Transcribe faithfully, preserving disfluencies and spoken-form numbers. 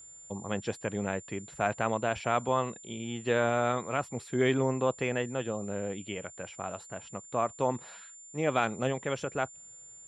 a Manchester United feltámadásában, így Rasmus Højlundot én egy nagyon ígéretes választásnak tartom. Nyilván nagyon keveset lát